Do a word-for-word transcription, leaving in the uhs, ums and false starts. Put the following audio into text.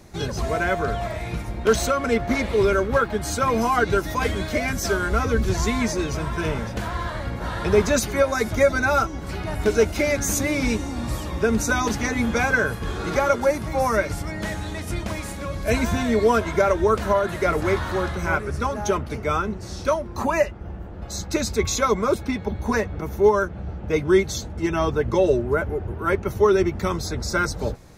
Whatever. There's so many people that are working so hard. They're fighting cancer and other diseases and things. And they just feel like giving up because they can't see themselves getting better. You got to wait for it. Anything you want, you got to work hard. You got to wait for it to happen. Don't jump the gun. Don't quit. Statistics show most people quit before they reach, you know, the goal, right, right before they become successful.